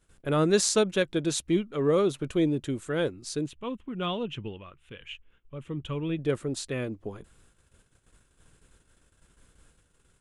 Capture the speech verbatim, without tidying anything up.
and on this subject a dispute arose between the two friends, since both were knowledgeable about fish, but from totally different standpoints.